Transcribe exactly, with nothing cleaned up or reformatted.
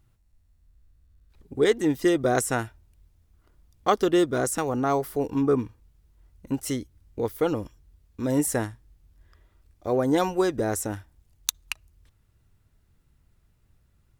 Wadi mfe ebaasa. Ɔtɔ do ebaasa wɔ n'awofo mba mu, nti wɔfrɛ no Mensa. Ɔwɔ nyɛmboa ebaasa.